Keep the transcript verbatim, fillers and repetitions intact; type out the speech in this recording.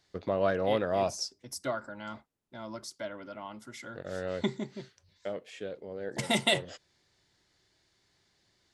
With my light on it, or off? It's, it's darker now. Now it looks better with it on for sure. All right. Oh, shit. Well, there it goes.